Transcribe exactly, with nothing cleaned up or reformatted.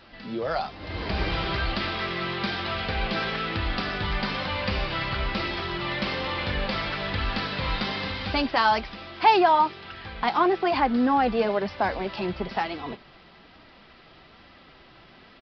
you're up. Thanks, Alex. Hey, y'all. I honestly had no idea where to start when it came to deciding on the